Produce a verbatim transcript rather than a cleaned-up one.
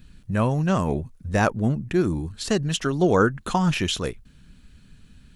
"No, no, that won't do," said Mister Lord cautiously.